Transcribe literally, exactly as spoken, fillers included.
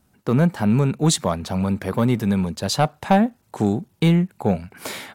또는 단문 오십 원, 장문 백 원이 드는 문자 샵 팔구일공